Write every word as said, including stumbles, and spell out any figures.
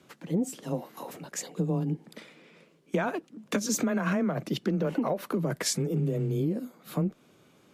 Prenzlau aufmerksam geworden? Ja, das ist meine Heimat. Ich bin dort hm. aufgewachsen in der Nähe von